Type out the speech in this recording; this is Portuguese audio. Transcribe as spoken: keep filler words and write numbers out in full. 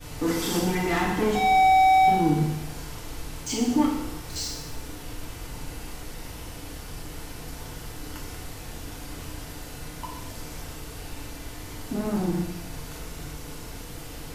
Porque minha gata é um, cinco anos. Hum.